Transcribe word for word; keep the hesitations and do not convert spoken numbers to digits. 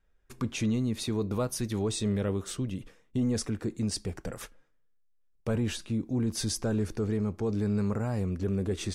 В подчинении всего двадцать восемь мировых судей и несколько инспекторов. Парижские улицы стали в то время подлинным раем для многочисленных